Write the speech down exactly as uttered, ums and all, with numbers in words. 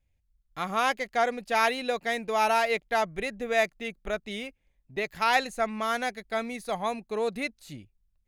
अहाँक कर्मचारीलोकनि द्वारा एकटा वृद्ध व्यक्तिक प्रति देखायल सम्मानक कमीसँ हम क्रोधित छी।